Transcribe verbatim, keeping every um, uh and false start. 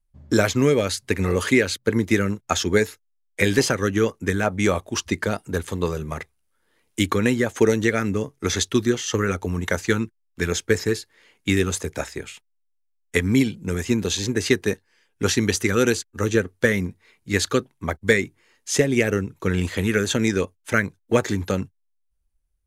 Las nuevas tecnologías permitieron, a su vez, el desarrollo de la bioacústica del fondo del mar, y con ella fueron llegando los estudios sobre la comunicación de los peces y de los cetáceos. En mil novecientos sesenta y siete, los investigadores Roger Payne y Scott McVeigh se aliaron con el ingeniero de sonido Frank Watlington